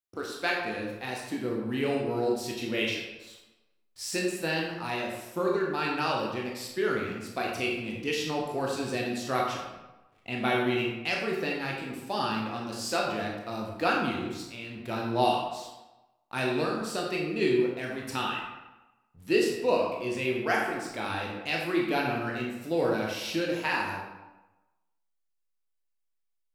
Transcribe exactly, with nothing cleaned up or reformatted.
perspective as to the real-world situations. Since then, I have furthered my knowledge and experience by taking additional courses and instruction, and by reading everything I can find on the subject of gun use and gun laws. I learn something new every time. This book is a reference guide every gun owner in Florida should have